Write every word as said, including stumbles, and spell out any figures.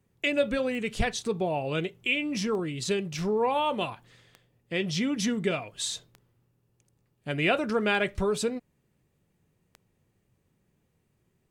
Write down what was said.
inability to catch the ball and injuries and drama. And Juju goes. And the other dramatic person